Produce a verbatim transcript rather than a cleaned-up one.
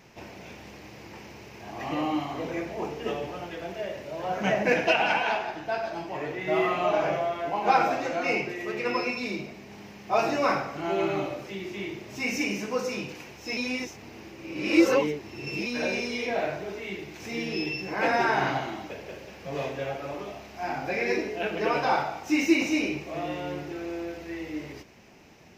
Ah. Dia pakai pun. Kalau orang dia pandai. Kita tak nampak. Jadi, Bang, sejuk ni. Bagi nampak gigi. Awak sini, Wan? Si, si. Si, si. Sebut si. Si. Si. Si. Si. Haa. Kalau dia kata apa? Haa, lagi lagi. Dia mata. Si, si, si. One, two, three.